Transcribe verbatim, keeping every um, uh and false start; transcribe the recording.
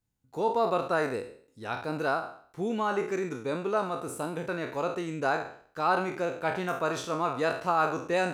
ಕೋಪ ಬರ್ತಾ ಇದೆ ಯಾಕಂದ್ರ ಭೂಮಾಲೀಕರಿಂದ್ ಬೆಂಬಲ ಮತ್ ಸಂಘಟನೆಯ ಕೊರತೆಯಿಂದಾಗ್ ಕಾರ್ಮಿಕರ ಕಠಿಣ ಪರಿಶ್ರಮ ವ್ಯರ್ಥ ಆಗುತ್ತೆ ಅಂತ.